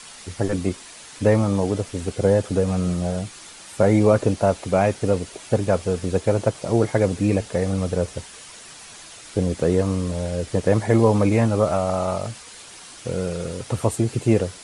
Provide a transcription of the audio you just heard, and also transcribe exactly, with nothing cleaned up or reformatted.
الحاجات دي دايما موجودة في الذكريات، ودايما آه، في أي وقت أنت بتبقى قاعد كده بترجع بذاكرتك، أول حاجة بتجيلك أيام المدرسة. كانت أيام آه، كانت أيام حلوة ومليانة بقى آه، تفاصيل كتيرة.